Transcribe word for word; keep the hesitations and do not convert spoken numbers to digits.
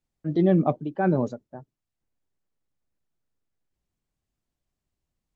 Continent Africa में हो सकता है।